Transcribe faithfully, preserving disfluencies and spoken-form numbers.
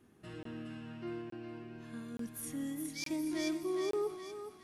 好自然的舞